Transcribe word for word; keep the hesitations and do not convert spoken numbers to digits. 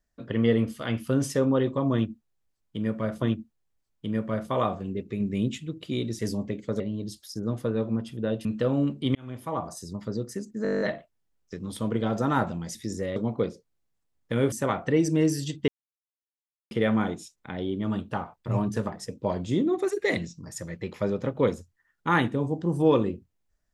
A primeira inf- a infância eu morei com a mãe. E meu pai foi, e meu pai falava, independente do que eles, vocês vão ter que fazer, eles precisam fazer alguma atividade. Então, e minha mãe falava, vocês vão fazer o que vocês quiserem. Vocês não são obrigados a nada, mas se fizerem alguma coisa. Então, eu, sei lá, três meses de tênis, eu queria mais. Aí minha mãe, tá, pra onde você vai? Você pode não fazer tênis, mas você vai ter que fazer outra coisa. Ah, então eu vou pro vôlei.